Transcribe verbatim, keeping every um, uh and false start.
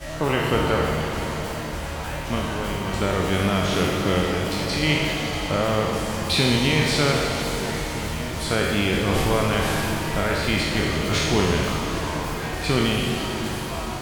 Мы говорим о здоровье наших детей. Все меняется, меняются и планы российских школьников. Сегодня